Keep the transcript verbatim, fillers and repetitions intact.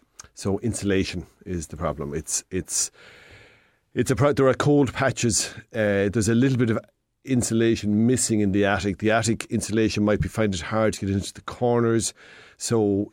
So insulation is the problem. It's it's it's a pro- there are cold patches. Uh, there's a little bit of insulation missing in the attic. The attic insulation might be find it hard to get into the corners. So